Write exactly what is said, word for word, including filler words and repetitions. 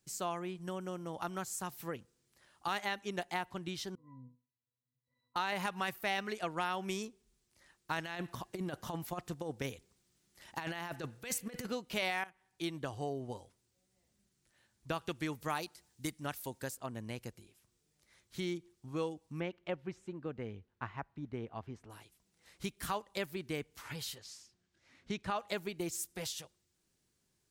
sorry, no, no, no, I'm not suffering. I am in the air condition. I have my family around me, and I'm in a comfortable bed. And I have the best medical care in the whole world. Doctor Bill Bright did not focus on the negative. He will make every single day a happy day of his life. He count every day precious. He count every day special.